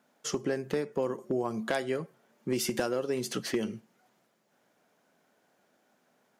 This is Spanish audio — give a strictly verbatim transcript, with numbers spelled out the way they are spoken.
Suplente por Huancayo, visitador de instrucción.